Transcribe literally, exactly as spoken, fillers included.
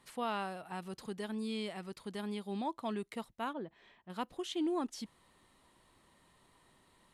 fois à, à, votre dernier, à votre dernier roman, Quand le cœur parle. Rapprochez-nous un petit peu.